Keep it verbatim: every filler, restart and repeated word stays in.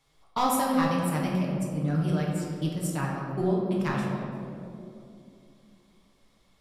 Also, having seven kids, you know he likes to keep his style cool and casual.